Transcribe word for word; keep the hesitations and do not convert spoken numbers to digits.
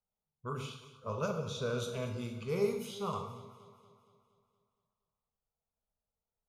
Verse eleven says, and he gave some